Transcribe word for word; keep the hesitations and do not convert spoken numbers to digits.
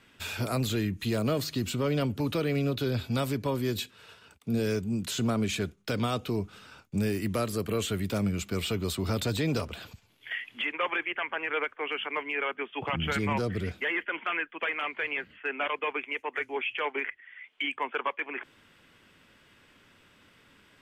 Andrzej Pijanowski. Przypominam, półtorej minuty na wypowiedź. Trzymamy się tematu i bardzo proszę, witamy już pierwszego słuchacza. Dzień dobry. Dzień dobry, witam panie redaktorze, szanowni radiosłuchacze. Dzień no, dobry. Ja jestem znany tutaj na antenie z narodowych, niepodległościowych i konserwatywnych